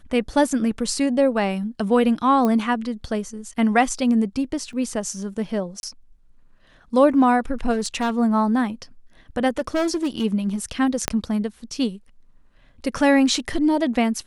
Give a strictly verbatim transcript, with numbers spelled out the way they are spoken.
They pleasantly pursued their way, avoiding all inhabited places and resting in the deepest recesses of the hills. Lord Mar proposed travelling all night, but at the close of the evening his countess complained of fatigue, declaring she could not advance